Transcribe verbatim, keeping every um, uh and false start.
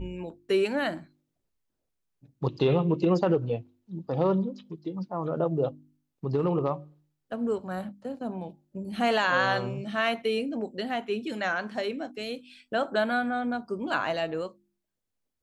Một tiếng à? Một tiếng à? Một tiếng sao được nhỉ? Phải hơn chứ. Một tiếng sao nó đông được? Một tiếng đông được không? Đông được mà, tức là một hay là Ờ, hai tiếng, từ một đến hai tiếng, chừng nào anh thấy mà cái lớp đó nó nó nó cứng lại là được.